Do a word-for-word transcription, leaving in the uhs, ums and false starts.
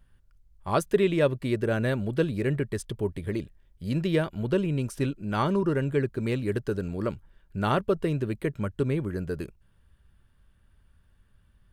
ஆஸ்திரேலியாவுக்கு எதிரான முதல் இரண்டு டெஸ்ட் போட்டிகளில் இந்தியா முதல் இன்னிங்ஸில் நானூறு ரன்களுக்கு மேல் எடுத்ததன் மூலம் நாற்பத்து ஐந்து விக்கெட் மட்டுமே விழுந்தது.